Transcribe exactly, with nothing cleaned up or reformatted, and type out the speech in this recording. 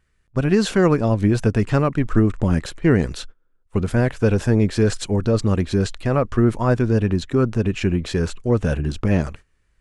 But it is fairly obvious that they cannot be proved by experience, for the fact that a thing exists or does not exist cannot prove either that it is good that it should exist or that it is bad.